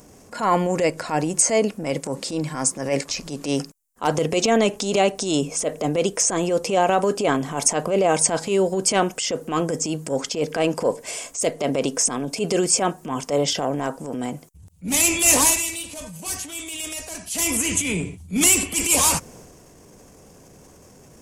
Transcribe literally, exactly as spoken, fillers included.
Քամուր է քարից էլ մեր ոգին հանձնվել չգիտի։ Ադրբեջանը կիրակի սեպտեմբերի քսանյոթի առավոտյան հարձակվել է Արցախի ուղղությամբ շփման գծի ողջ երկայնքով։ Սեպտեմբերի քսանութի դրությամբ մարտերը շարունակվում են։ Մենք մեր հայրենիքը ոչ մի միլիմետր չենք զիջի։ Մենք պիտի